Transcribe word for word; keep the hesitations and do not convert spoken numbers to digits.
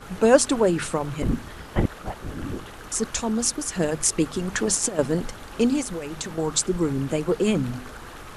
burst away from him. Sir Thomas was heard speaking to a servant in his way towards the room they were in.